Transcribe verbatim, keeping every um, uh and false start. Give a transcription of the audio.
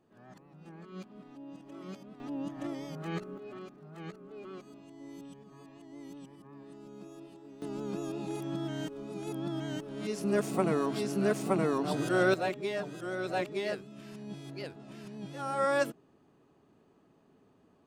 Isn't there funner? Isn't there funner? Where's I get? Where's I get? Get.